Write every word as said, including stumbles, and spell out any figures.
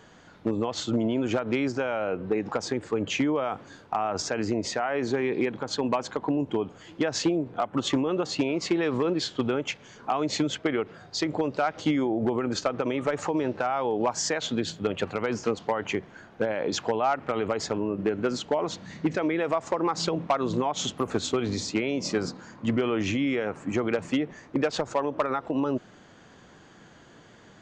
nos nossos meninos, já desde a da educação infantil, a, as séries iniciais e a educação básica como um todo. E assim, aproximando a ciência e levando o estudante ao ensino superior. Sem contar que o governo do estado também vai fomentar o acesso do estudante através do transporte é, escolar para levar esse aluno dentro das escolas e também levar formação para os nossos professores de ciências, de biologia, geografia, e dessa forma o Paraná mantém